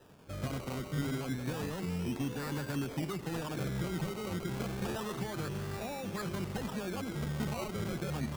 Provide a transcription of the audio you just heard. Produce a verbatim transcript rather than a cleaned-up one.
Conoco two in one stereo includes A M F M receiver, fully automatic turntable, and successfully a recorder. All for a sensational one hundred sixty-five dollars.